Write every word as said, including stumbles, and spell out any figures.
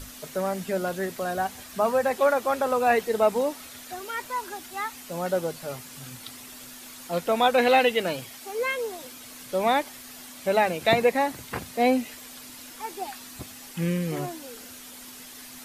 बर्तमान झील लाइब्रेरी पढ़ाला बाबू एटा कोन कोनटा लगा है बाबू टमाटो गछ टमाटो गछ और टमाटो हेलानी कि नहीं हेलानी टमाट हेलानी काई देखा काई अजे हम